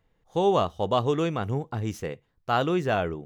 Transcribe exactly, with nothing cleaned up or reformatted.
সৌৱা সবাহলৈ মানুহ আহিছে তালৈ যা আৰু